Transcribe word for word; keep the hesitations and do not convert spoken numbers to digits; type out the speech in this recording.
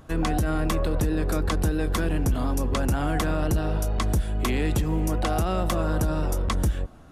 मिलानी तो दिल का कत्ल कर नाम बना डाला, ये झूमता आवारा